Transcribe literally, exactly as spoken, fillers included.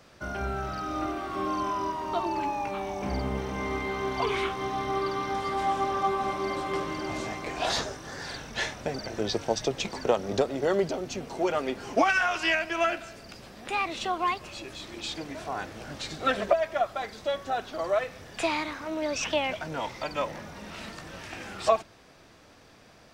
Thank God there's a pulse. Don't you quit on me. Don't you hear me? Don't you quit on me. Where the hell's the ambulance? Dad, is she all right? She, she, she's gonna be fine. She's, listen, back up, back. Just don't touch her, all right? Dad, I'm really scared. I know, I know. Oh.